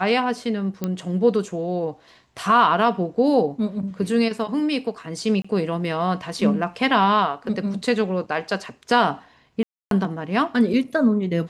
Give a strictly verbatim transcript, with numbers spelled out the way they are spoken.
가야 하시는 분 정보도 줘. 다 알아보고 응, 응, 그중에서 흥미 있고 관심 있고 이러면 다시 응, 연락해라. 응, 근데 응. 구체적으로 날짜 잡자. 이런단 말이야? 아니, 일단 언니 내가